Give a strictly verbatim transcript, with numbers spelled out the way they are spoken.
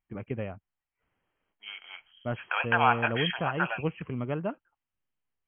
تبقى كده يعني. م- م. بس طب انت ما آه، لو عندكش انت عايز مثلا. تخش في المجال ده